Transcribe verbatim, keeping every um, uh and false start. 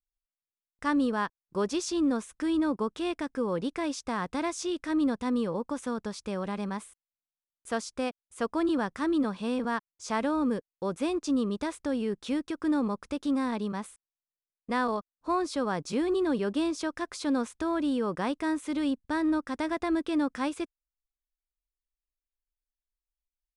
神は、ご自身の救いのご計画を理解した新しい神の民を起こそうとしておられます。そして、そこには神の平和、シャロームを全地に満たすという究極の目的があります。なお、本書はじゅうにの預言書各書のストーリーを概観する一般の方々向けの解説